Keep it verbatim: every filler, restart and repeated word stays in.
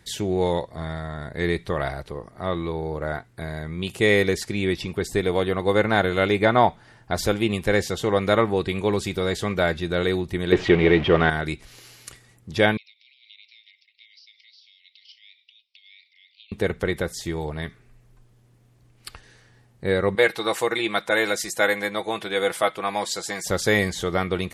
suo uh, elettorato. Allora, uh, Michele scrive: cinque Stelle vogliono governare, la Lega no, a Salvini interessa solo andare al voto, ingolosito dai sondaggi e dalle ultime elezioni regionali. Gianni interpretazione. Eh, Roberto da Forlì: Mattarella si sta rendendo conto di aver fatto una mossa senza senso, dando